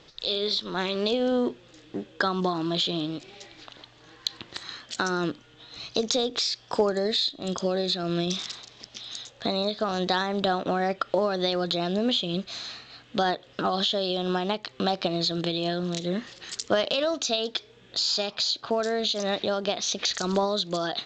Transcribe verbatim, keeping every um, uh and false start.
is my new gumball machine. Um, it takes quarters and quarters only. Penny, nickel, and dime don't work, or they will jam the machine. But I'll show you in my ne mechanism video later. But it'll take six quarters, and you'll get six gumballs. But